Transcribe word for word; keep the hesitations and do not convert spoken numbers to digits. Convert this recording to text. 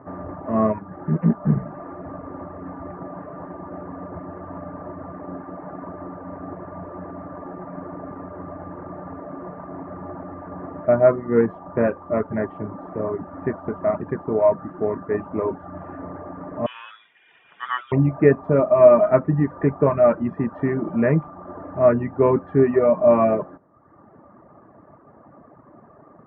Um, I have a very bad uh, connection, so it takes a time. It takes a while before the page loads. Um, when you get to, uh, after you've clicked on uh, E C two link, uh, you go to your uh,